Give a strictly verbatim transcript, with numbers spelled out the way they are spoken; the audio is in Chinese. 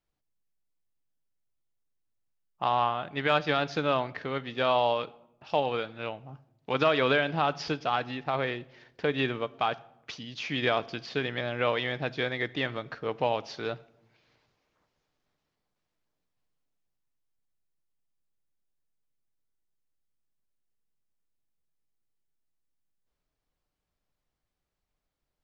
啊，你比较喜欢吃那种壳比较厚的那种吗？我知道有的人他吃炸鸡，他会特地的把把皮去掉，只吃里面的肉，因为他觉得那个淀粉壳不好吃。